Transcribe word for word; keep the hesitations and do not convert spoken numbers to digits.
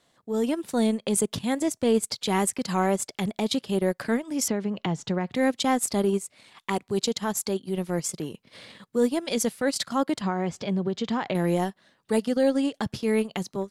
William Flynn is a Kansas-based jazz guitarist and educator currently serving as Director of Jazz Studies at Wichita State University. William is a first-call guitarist in the Wichita area, regularly appearing as both